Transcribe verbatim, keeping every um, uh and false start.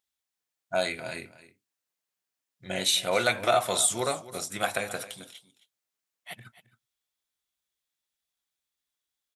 ايوه ايوه ايوه. ماشي، هقول لك بقى فزورة بس دي محتاجة تفكير.